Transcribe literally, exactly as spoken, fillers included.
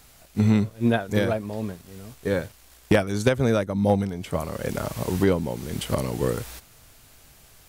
mm-hmm. in that the yeah. right moment, you know? Yeah. Yeah, there's definitely like a moment in Toronto right now, a real moment in Toronto where